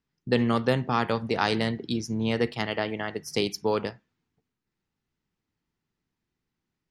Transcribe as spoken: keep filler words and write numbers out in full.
The northern part of the island is near the Canada-United States border.